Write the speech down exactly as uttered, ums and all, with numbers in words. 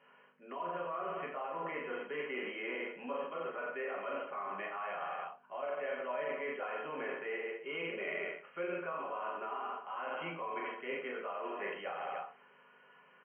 نوجوان ستاروں کے جذبے کے لیے مثبت رد عمل سامنے آیا اور ٹیبلوئڈ کے جائزوں میں سے ایک نے فلم کا موازنہ آرچی کامکس کے کرداروں سے کیا۔